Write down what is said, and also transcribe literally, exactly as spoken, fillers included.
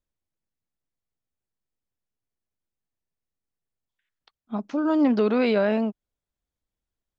아, 폴로님 노르웨이 여행